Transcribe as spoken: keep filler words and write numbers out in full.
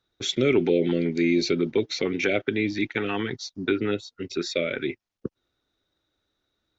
Most notable among these are the books on Japanese economics, business, and society.